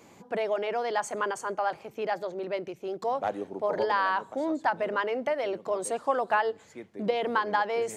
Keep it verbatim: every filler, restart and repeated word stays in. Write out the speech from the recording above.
Pregonero de la Semana Santa de Algeciras dos mil veinticinco por la Junta Permanente del Consejo Local de Hermandades